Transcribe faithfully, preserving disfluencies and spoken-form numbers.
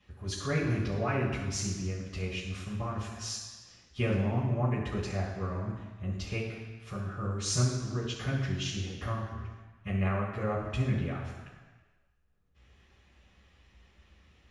was greatly delighted to receive the invitation from Boniface. He had long wanted to attack Rome and take from her some of the rich countries she had conquered, and now a good opportunity offered.